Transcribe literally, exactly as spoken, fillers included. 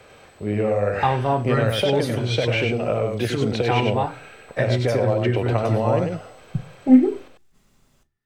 We are in our second section of dispensational eschatological timeline. Mm-hmm.